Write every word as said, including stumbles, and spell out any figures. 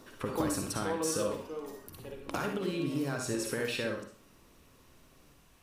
for quite some time. So I believe he has his fair share of